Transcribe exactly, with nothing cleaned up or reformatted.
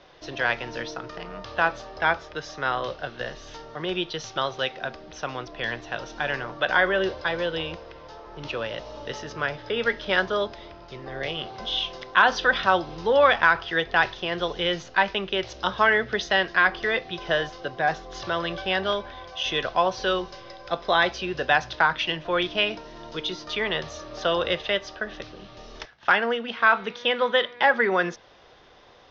and Dragons or something. That's that's the smell of this. Or maybe it just smells like a, someone's parents' house. I don't know. But I really, I really enjoy it. This is my favorite candle in the range. As for how lore accurate that candle is, I think it's one hundred percent accurate, because the best smelling candle should also apply to the best faction in forty K, which is Tyranids. So it fits perfectly. Finally, we have the candle that everyone's